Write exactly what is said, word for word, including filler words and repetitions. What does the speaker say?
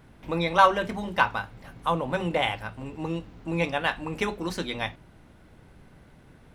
มึงยังเล่าเรื่องที่พุ่งกลับอ่ะเอาหนมให้มึงแดกอ่ะมึงมึงมึงอย่างนั้นอ่ะมึงคิดว่ากูรู้สึกยังไง